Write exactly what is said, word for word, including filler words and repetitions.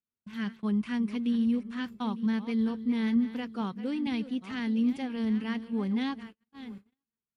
หากผลทางคดียุบพรรคออกมาเป็นลบนั้นประกอบด้วยนายพิธา ลิ้มเจริญรัตน์หัวหน้าพรรค